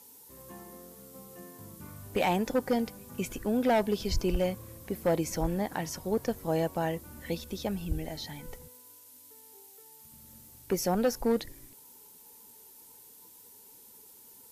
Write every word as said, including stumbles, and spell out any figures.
Beeindruckend ist die unglaubliche Stille, bevor die Sonne als roter Feuerball richtig am Himmel erscheint. Besonders gut